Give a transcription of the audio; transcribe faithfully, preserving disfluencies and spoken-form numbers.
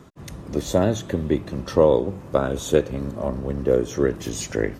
The size can be controlled by a setting on Windows Registry.